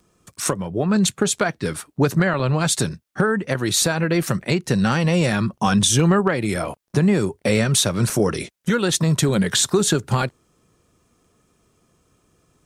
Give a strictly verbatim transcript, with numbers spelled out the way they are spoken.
From a Woman's Perspective with Marilyn Weston. Heard every Saturday from eight to nine a.m. on Zoomer Radio, the new A M seven forty. You're listening to an exclusive podcast.